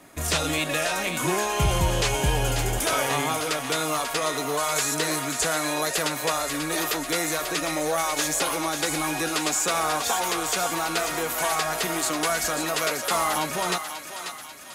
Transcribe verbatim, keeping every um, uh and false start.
Telling me that I grew. I'm hopping up in my plug the garage. These niggas be turning like camouflage. These niggas fugazi, I think I'm a rob. She sucking my dick and I'm getting a massage. I was trapping, I never did fraud. I keep me some racks, I never had a car. I'm pulling up.